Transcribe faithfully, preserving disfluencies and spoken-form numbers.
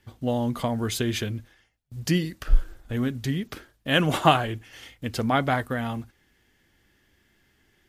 long conversation deep. They went deep and wide into my background,